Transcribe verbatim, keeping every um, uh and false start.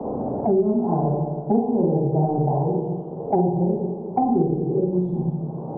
A young Arab, also of Bangladesh, entered and greeted the Englishman.